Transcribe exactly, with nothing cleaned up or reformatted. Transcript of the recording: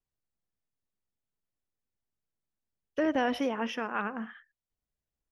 对的，是牙刷。